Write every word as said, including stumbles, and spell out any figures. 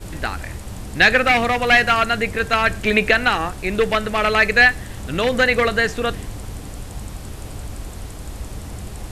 ಇದ್ದಾರೆ. ನಗರದ ಹೊರವಲಯದ ಅನಧಿಕೃತ ಕ್ಲಿನಿಕ್ ಅನ್ನ ಇಂದು ಬಂದ್ ಮಾಡಲಾಗಿದೆ. ನೋಂದಣಿಗೊಳ್ಳದೆ ಸುರತ್